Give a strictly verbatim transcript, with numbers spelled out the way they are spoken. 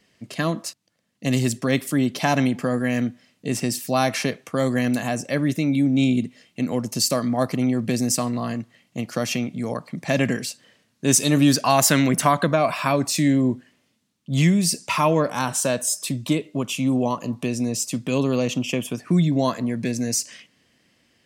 account. And his Break Free Academy program is his flagship program that has everything you need in order to start marketing your business online and crushing your competitors. This interview is awesome. We talk about how to use power assets to get what you want in business, to build relationships with who you want in your business.